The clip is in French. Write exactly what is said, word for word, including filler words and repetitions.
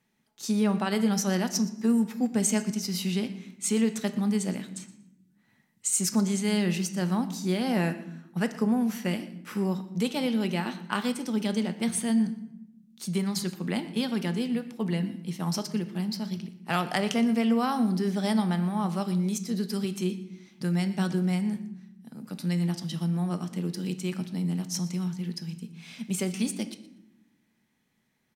qui, on parlait des lanceurs d'alerte, sont peu ou prou passés à côté de ce sujet, c'est le traitement des alertes. C'est ce qu'on disait juste avant, qui est, euh, en fait, comment on fait pour décaler le regard, arrêter de regarder la personne qui dénonce le problème et regarder le problème et faire en sorte que le problème soit réglé. Alors, avec la nouvelle loi, on devrait normalement avoir une liste d'autorités, domaine par domaine. Quand on a une alerte environnement, on va avoir telle autorité. Quand on a une alerte santé, on va avoir telle autorité. Mais cette liste,